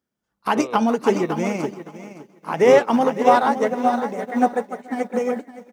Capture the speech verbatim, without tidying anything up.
అది అమలు చేయడమే. అదే అమలు ద్వారా జగన్మోహన్ రెడ్డి ఏకంగా ప్రతిపక్ష నాయకుడు అయ్యాడు.